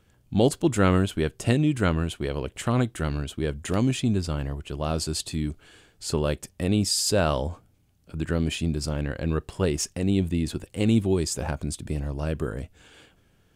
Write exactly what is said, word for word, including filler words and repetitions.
Multiple drummers. We have ten new drummers. We have electronic drummers. We have Drum Machine Designer, which allows us to select any cell of the Drum Machine Designer and replace any of these with any voice that happens to be in our library.